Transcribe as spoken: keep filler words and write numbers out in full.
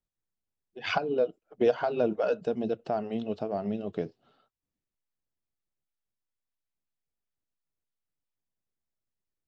بيحلل بيحلل بقى الدم ده بتاع مين وتبع مين وكده.